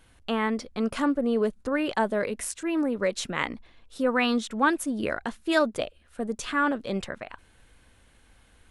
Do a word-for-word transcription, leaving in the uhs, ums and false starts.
and, in company with three other extremely rich men, he arranged once a year a field day for the town of Intervale.